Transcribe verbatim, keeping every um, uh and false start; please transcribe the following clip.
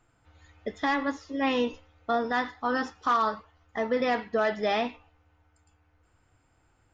The town was named for landowners Paul and William Dudley.